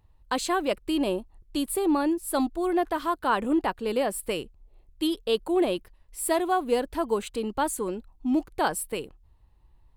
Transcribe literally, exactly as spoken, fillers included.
अशा व्यक्तीने तिचे मन संपूर्णतः काढून टाकलेले असते, ती एकूणएक सर्व व्यर्थ गोष्टींपासून मुक्त असते.